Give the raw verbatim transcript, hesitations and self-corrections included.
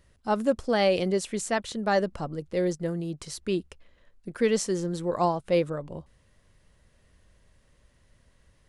Of the play and its reception by the public there is no need to speak. The criticisms were all favorable.